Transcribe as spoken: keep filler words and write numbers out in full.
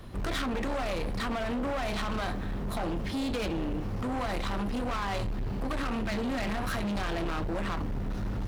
ก็ทำไปด้วยทำอันนั้นด้วยทำอะของพี่เด่นด้วยทำพี่วายกูก็ทำไปเรื่อยๆถ้าใครมีงานอะไรมากูก็ท